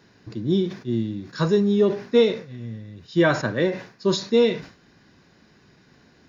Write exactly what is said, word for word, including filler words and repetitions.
時に風によって冷やされ、そして